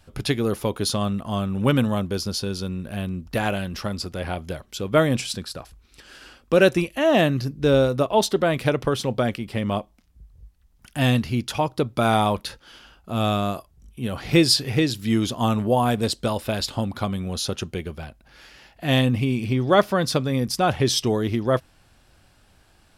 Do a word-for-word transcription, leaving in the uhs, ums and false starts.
a particular focus on on women-run businesses and, and data and trends that they have there. So very interesting stuff. But at the end, the, the Ulster Bank head of personal banking came up, and he talked about uh, you know his his views on why this Belfast homecoming was such a big event. And he, he referenced something, it's not his story, he referenced